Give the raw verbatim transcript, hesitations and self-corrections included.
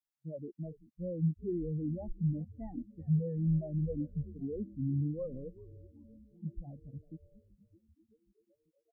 that it makes it very materially less in their sense, and very environmental consideration in the world. Next slide, please.